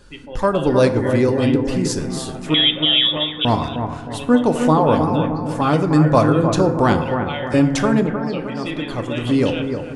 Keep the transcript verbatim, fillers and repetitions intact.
Part of the leg of veal into pieces. Prawn. Sprinkle flour on them, fry them in butter until brown, then turn in enough to cover the veal.